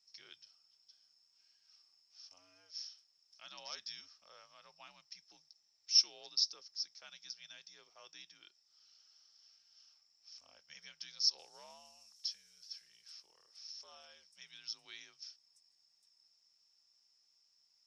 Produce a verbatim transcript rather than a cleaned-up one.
good. Five. I know I do. Uh, I don't mind when people show all this stuff because it kind of gives me an idea of how they do it. Five. Maybe I'm doing this all wrong. Two, three, four, five. Maybe there's a way of